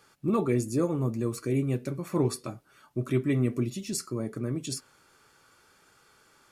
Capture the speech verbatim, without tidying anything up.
Многое сделано для ускорения темпов роста, укрепления политического и экономического